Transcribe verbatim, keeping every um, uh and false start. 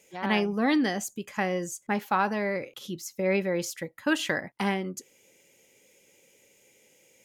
Yeah. And I learned this because my father keeps very, very strict kosher. And